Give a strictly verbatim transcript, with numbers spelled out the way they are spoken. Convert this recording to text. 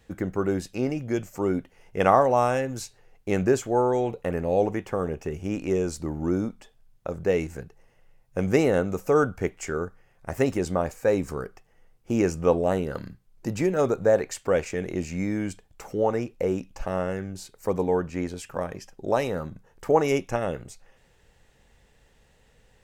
who can produce any good fruit in our lives, in this world, and in all of eternity. He is the root of David. And then the third picture, I think, is my favorite. He is the Lamb. Did you know that that expression is used twenty-eight times for the Lord Jesus Christ? Lamb, twenty-eight times.